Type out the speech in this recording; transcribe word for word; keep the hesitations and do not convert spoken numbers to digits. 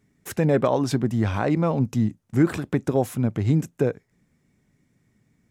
dann eben alles über die Heime und die wirklich betroffenen Behinderten